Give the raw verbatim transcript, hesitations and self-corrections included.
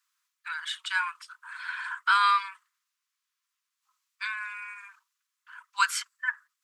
嗯，是这样子。嗯嗯，我其实